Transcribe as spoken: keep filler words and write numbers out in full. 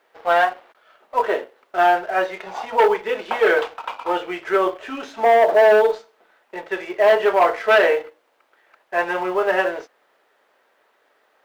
plan. Okay, and as you can see, what we did here was we drilled two small holes into the edge of our tray, and then we went ahead and